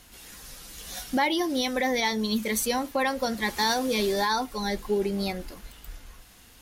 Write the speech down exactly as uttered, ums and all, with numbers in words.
Varios miembros de la administración fueron contratados y ayudados con el cubrimiento.